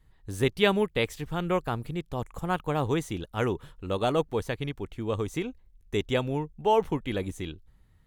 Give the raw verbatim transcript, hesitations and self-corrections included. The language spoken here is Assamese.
যেতিয়া মোৰ টেক্স ৰিফাণ্ডৰ কামখিনি তৎক্ষণাত কৰা হৈছিল আৰু লগালগ পইচাখিনি পঠিওৱা হৈছিল তেতিয়া মোৰ বৰ ফূৰ্তি লাগিছিল।